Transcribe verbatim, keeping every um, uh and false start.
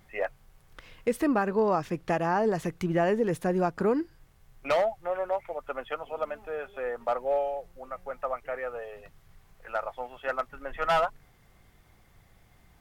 ¿Este embargo afectará las actividades del Estadio Akron? No, no, no, no, como te menciono, solamente se embargó una cuenta bancaria de, de la razón social antes mencionada,